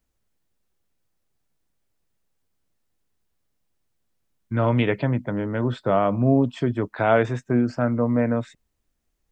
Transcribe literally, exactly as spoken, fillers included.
No, mira que a mí también me gustaba mucho. Yo cada vez estoy usando menos